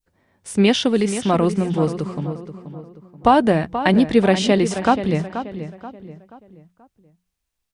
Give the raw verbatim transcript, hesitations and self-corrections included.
смешивались с морозным воздухом. Падая, они превращались в капли,